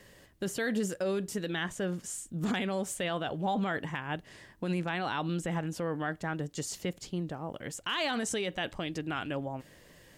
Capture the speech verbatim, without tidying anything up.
The surge is owed to the massive vinyl sale that Walmart had when the vinyl albums they had in store were marked down to just fifteen dollars. I honestly, at that point, did not know Walmart.